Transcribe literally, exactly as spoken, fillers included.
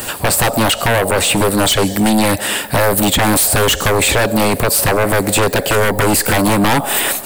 ostatnia szkoła właściwie w naszej gminie, wliczając te szkoły średnie i podstawowe, gdzie takiego boiska nie ma.